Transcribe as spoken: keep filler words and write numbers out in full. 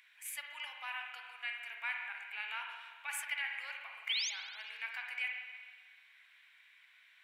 Sepuluh barang kegunaan kerban nak dikelala, pak sekedan dur pak menggerinya lalu nak kedian